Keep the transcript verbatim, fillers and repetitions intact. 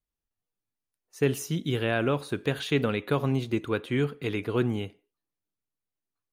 Celles-ci iraient alors se percher dans les corniches des toitures et les greniers.